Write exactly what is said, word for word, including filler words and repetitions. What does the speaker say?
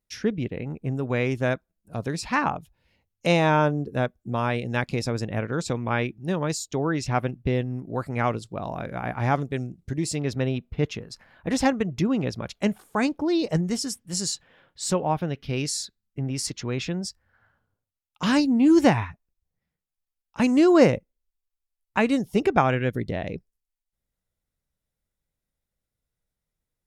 contributing in the way that others have. And that my, in that case, I was an editor. So my, you know, my stories haven't been working out as well. I, I haven't been producing as many pitches. I just hadn't been doing as much. And frankly, and this is, this is so often the case in these situations, I knew that. I knew it. I didn't think about it every day.